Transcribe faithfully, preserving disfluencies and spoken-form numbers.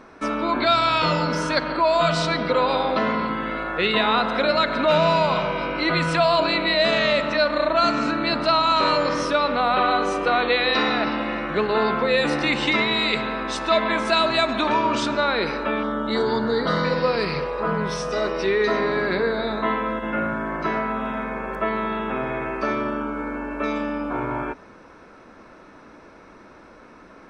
Испугался кошек гром, я открыл окно, и веселый ветер разметал все на столе. Глупые стихи, что писал я в душной и унылой пустоте.